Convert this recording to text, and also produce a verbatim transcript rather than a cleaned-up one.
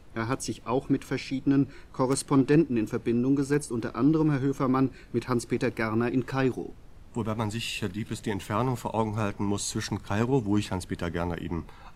Er hat sich auch mit verschiedenen Korrespondenten in Verbindung gesetzt, unter anderem, Herr Höfermann, mit Hans-Peter Gerner in Kairo. Wobei man sich, Herr Dieppes, die Entfernung vor Augen halten muss zwischen Kairo, wo ich Hans-Peter Gerner eben